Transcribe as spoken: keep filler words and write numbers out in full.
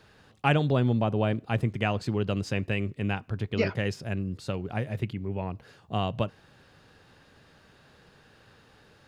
I don't blame them, by the way. I think the Galaxy would have done the same thing in that particular yeah. case, and so I, I think you move on. Uh, but